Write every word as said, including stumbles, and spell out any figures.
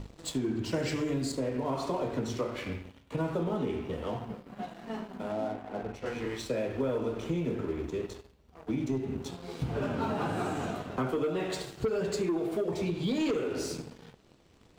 to the Treasury and said, well, I started construction. Can I have the money now? Uh, and the Treasury said, well, the King agreed it. We didn't. And for the next thirty or forty years,